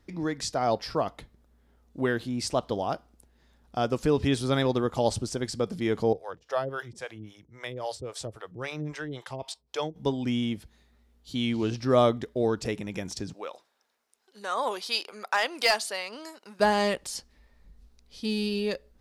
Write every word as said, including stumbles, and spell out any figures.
big rig style truck where he slept a lot. Uh, though Filippidis was unable to recall specifics about the vehicle or its driver, he said he may also have suffered a brain injury, and cops don't believe he was drugged or taken against his will. No, he. I'm guessing that he